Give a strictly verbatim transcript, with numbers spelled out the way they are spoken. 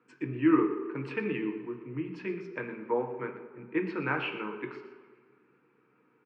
in Europe continue with meetings and involvement in international ex